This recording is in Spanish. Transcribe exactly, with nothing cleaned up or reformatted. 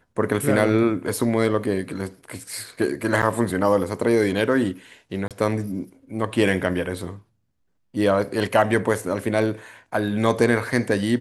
porque al Claro, final es un modelo que, que les, que- que- que les ha funcionado, les ha traído dinero y, y no están, no quieren cambiar eso. Y a- el cambio, pues al final, al no tener gente allí,